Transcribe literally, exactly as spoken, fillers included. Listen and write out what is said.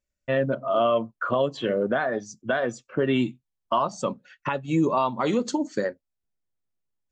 And um, culture. That is that is pretty awesome. Have you um are you a Tool fan?